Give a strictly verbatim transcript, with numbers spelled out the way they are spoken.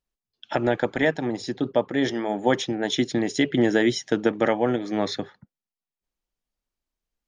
Однако при этом Институт по-прежнему в очень значительной степени зависит от добровольных взносов.